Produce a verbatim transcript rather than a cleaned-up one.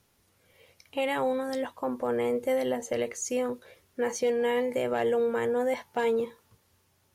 Era uno de los componentes de la Selección nacional de balonmano de España.